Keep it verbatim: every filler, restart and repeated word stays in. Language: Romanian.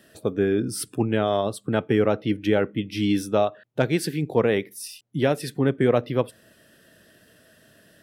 asta de spunea, spunea peiorativ J R P Gs, dar dacă e să fim corecți, ea ți spune peiorativ absolut